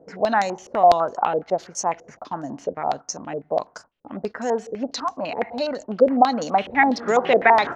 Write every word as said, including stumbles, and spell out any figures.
when I saw uh, Jeffrey Sachs' comments about uh, my book, um, because he taught me. I paid good money. My parents broke their backs